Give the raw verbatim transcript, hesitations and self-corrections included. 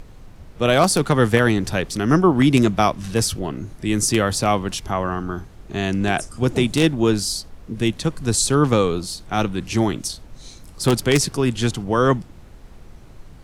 But I also cover variant types, and I remember reading about this one, the N C R salvaged power armor, and that cool. what they did was they took the servos out of the joints. So it's basically just wearable.